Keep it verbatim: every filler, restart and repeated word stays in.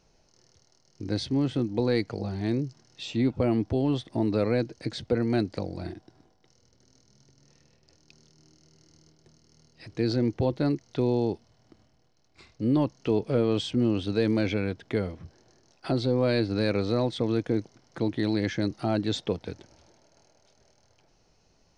The smoothed Blake line superimposed on the red experimental line. It is important to not to over-smooth the measured curve, otherwise the results of the cal calculation are distorted.